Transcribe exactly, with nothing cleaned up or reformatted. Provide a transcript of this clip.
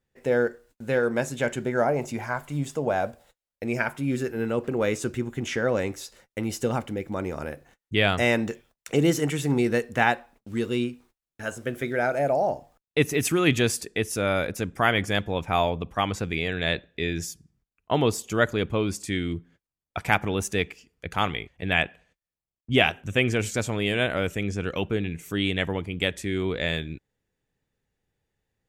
their their message out to a bigger audience, you have to use the web, and you have to use it in an open way so people can share links, and you still have to make money on it. Yeah. And it is interesting to me that that really hasn't been figured out at all. It's it's really just it's a it's a prime example of how the promise of the internet is almost directly opposed to a capitalistic economy, in that, yeah, the things that are successful on the internet are the things that are open and free and everyone can get to, and